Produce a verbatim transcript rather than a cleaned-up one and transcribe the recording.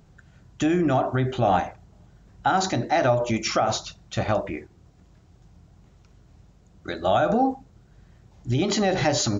Do not reply. Ask an adult you trust to help you. Reliable? The internet has some